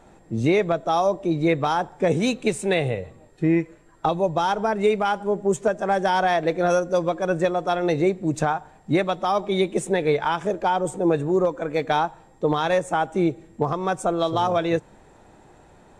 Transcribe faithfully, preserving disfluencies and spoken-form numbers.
ये बताओ कि ये बात कही किसने है। ठीक। अब वो बार बार यही बात वो पूछता चला जा रहा है, लेकिन हजरत अबू बकर रज़ियल्लाहु ताला ने यही पूछा, ये बताओ कि ये किसने कही। आखिरकार उसने मजबूर होकर के कहा, तुम्हारे साथी मोहम्मद सल्लल्लाहु अलैहि वसल्लम